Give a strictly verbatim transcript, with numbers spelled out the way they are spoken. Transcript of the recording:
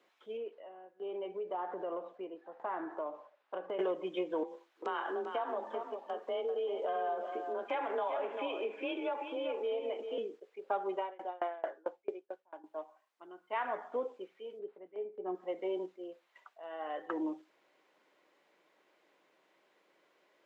che eh, viene guidato dallo Spirito Santo, fratello di Gesù. Ma non siamo tutti fratelli, eh, non siamo, no, il, fi, il figlio chi, viene, chi si fa guidare dallo Spirito Santo, ma non siamo tutti figli credenti, non credenti eh, di uno.